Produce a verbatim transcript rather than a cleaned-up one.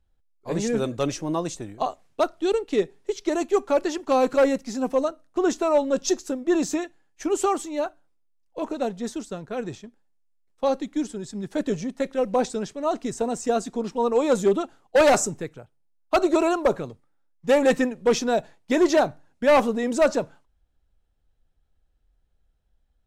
Al işte yani, danışmanı al işte diyor. A, bak diyorum ki hiç gerek yok kardeşim K H K yetkisine falan. Kılıçdaroğlu'na çıksın birisi şunu sorsun ya. O kadar cesursan kardeşim Fatih Gürsun isimli FETÖ'cüyü tekrar baş danışman al ki sana siyasi konuşmalarını o yazıyordu. O yazsın tekrar. Hadi görelim bakalım. Devletin başına geleceğim. Bir haftada imza atacağım.